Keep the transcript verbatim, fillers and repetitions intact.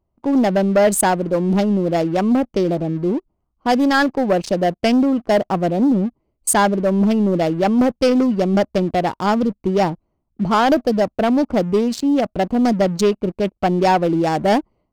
November ಸಾವಿರದ ಒಂಬೈನೂರ ಎಂಬತ್ತೇಳರಂದು ಹದಿನಾಲ್ಕು ವರ್ಷದ ತೆಂಡೂಲ್ಕರ್ ಅವರನ್ನು ಸಾವಿರದ ಒಂಬೈನೂರ ಎಂಬತ್ತೇಳು ಎಂಬತ್ತೆಂಟರ ಆವೃತ್ತಿಯ ಭಾರತದ ಪ್ರಮುಖ ದೇಶೀಯ ಪ್ರಥಮ ದರ್ಜೆ ಕ್ರಿಕೆಟ್ ಪಂದ್ಯಾವಳಿಯಾದ